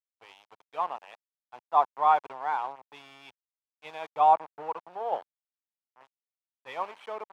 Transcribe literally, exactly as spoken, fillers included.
with a gun on it and start driving around the inner garden border of the mall. They only showed up